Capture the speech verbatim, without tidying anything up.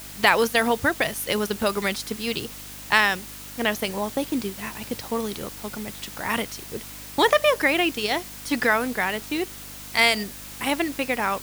that was their whole purpose. It was a pilgrimage to beauty. Um, and I was saying, well, if they can do that, I could totally do a pilgrimage to gratitude. Wouldn't that be a great idea, to grow in gratitude? And I haven't figured out